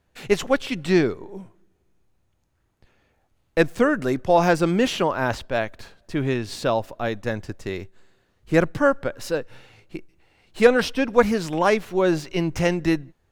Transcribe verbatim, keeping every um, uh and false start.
It's what you do. And thirdly, Paul has a missional aspect to his self-identity. He had a purpose. Uh, he, he understood what his life was intended